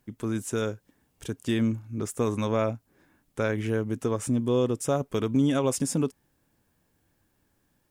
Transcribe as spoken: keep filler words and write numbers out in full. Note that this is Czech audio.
pozice předtím dostal znova, takže by to vlastně bylo docela podobný a vlastně jsem do